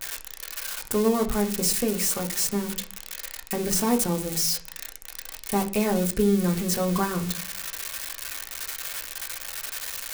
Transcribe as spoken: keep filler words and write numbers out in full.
the lower part of his face like a snout, and besides all this, that air of being on his own ground.